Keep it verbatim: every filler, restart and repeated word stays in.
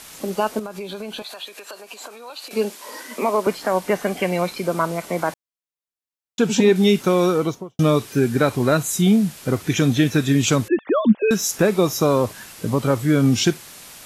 Za tym bardziej, że większość naszych piosenek jest o miłości, więc mogą być to piosenki o miłości do mamy jak najbardziej. Jeszcze przyjemniej to rozpocznę od gratulacji. Rok tysiąc dziewięćset dziewięćdziesiąty. Z tego, co potrafiłem szybko